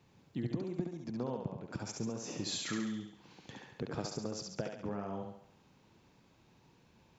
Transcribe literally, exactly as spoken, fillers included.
You don't even need to know about the customer's history, the customer's background.